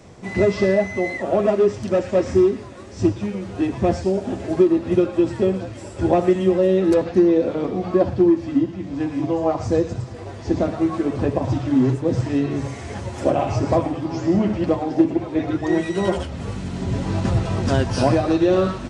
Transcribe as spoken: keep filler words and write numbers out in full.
Très cher, donc regardez ce qui va se passer. C'est une des façons pour trouver des pilotes de stunt pour améliorer leur thé euh, Umberto et Philippe. Ils vous êtes dans R sept. C'est un truc euh, très particulier. C'est voilà, c'est pas beaucoup de genoux et puis bah, on se débrouille avec les moyens du bord. Regardez bien.